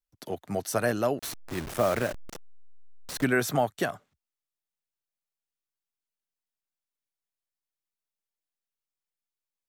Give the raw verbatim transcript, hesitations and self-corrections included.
och mozzarellaost till förrätt. Skulle det smaka?